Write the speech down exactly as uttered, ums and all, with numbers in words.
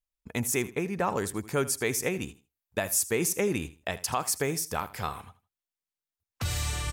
and save eighty dollars with code space eighty. That's space eighty at Talkspace dot com.